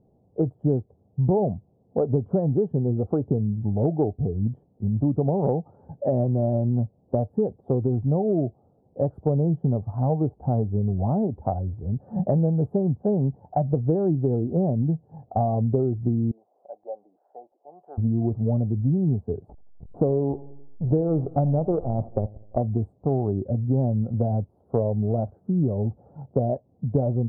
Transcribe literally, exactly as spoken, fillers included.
It's just, boom. Well, the transition is a freaking logo page into tomorrow, and then that's it. So there's no explanation of how this ties in, why it ties in, and then the same thing at the very, very end. Um, there's the again the fake interview with one of the geniuses. So there's another aspect of the story again that's from left field that doesn't